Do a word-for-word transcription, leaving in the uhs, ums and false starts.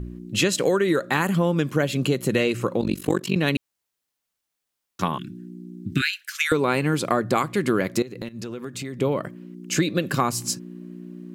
Just order your at-home impression kit today for only fourteen ninety-nine dollars. Byte clear liners are doctor-directed and delivered to your door. Treatment costs